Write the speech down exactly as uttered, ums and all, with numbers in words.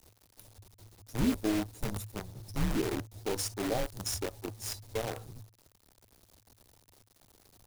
Trio comes from trio plus the Latin suffix "don".